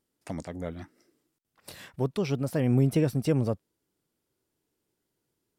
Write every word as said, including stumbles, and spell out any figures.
там и так далее. Вот тоже, на самом деле, мы интересную тему